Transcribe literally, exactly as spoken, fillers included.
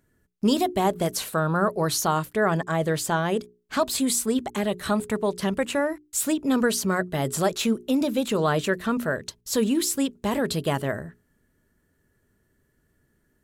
Need a bed that's firmer or softer on either side? Helps you sleep at a comfortable temperature? Sleep Number Smart Beds let you individualize your comfort, so you sleep better together.